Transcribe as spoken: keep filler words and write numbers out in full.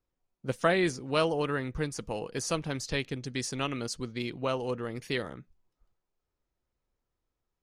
The phrase well-ordering principle is sometimes taken to be synonymous with the well-ordering theorem.